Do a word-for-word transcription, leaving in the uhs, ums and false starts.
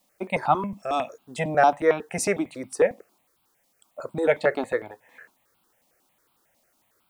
कि हम जिन्नात या किसी भी चीज से अपनी रक्षा कैसे करें।